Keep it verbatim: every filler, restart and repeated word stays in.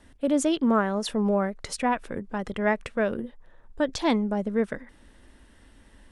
It is eight miles from Warwick to Stratford by the direct road, but ten by the river.